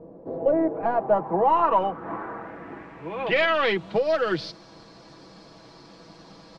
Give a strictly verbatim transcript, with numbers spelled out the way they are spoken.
Sleep at the throttle. Whoa. Gary Porter.